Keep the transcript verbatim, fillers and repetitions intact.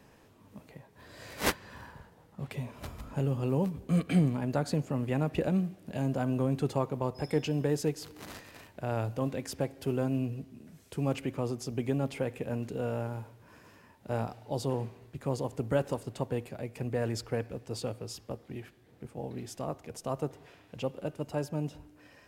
Okay. Okay. Hello, hello. I'm Daxin from Vienna P M, and I'm going to talk about packaging basics. Uh, don't expect to learn too much because it's a beginner track, and uh, uh, also because of the breadth of the topic, I can barely scrape at the surface. But we, before we start, get started, a job advertisement.